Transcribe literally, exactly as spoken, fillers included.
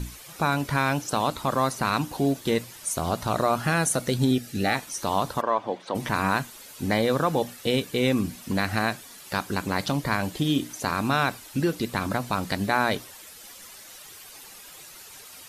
ฟังทางสทรสามภูเก็ตสทรห้าสัตหีบและสทรหกสงขลาในระบบ เอ เอ็ม นะฮะกับหลากหลายช่องทางที่สามารถเลือกติดตามรับฟังกันได้